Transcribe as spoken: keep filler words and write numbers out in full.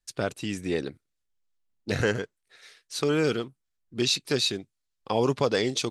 Ekspertiz diyelim. Soruyorum. Beşiktaş'ın Avrupa'da en çok